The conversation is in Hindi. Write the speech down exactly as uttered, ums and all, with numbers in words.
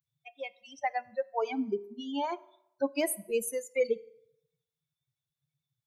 है कि एटलीस्ट अगर मुझे पोएम लिखनी है तो किस बेसिस पे लिख